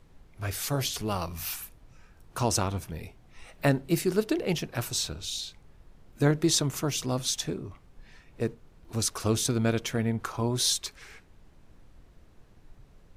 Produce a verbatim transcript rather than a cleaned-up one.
My first love calls out of me. And if you lived in ancient Ephesus, there'd be some first loves too. It was close to the Mediterranean coast.